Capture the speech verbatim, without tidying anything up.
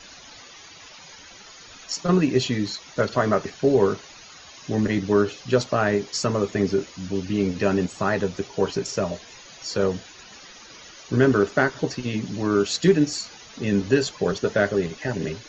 Some of the issues that I was talking about before were made worse just by some of the things that were being done inside of the course itself. So remember, faculty were students in this course, the Faculty Academy,